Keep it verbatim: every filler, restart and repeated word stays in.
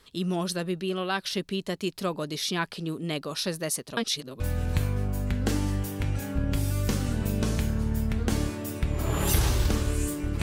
I možda bi bilo lakše pitati trogodišnjakinju nego šezdesetogodišnjeg.